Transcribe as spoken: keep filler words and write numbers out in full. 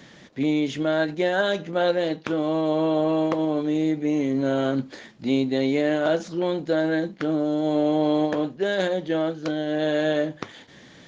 پیشمرگک بر تو میبینم، دیده از خونتر تو ده اجازه